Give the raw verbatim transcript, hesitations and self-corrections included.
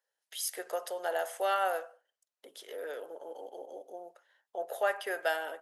puisque quand on a la foi, euh, et que, euh, on, on- on- on- on croit que ben,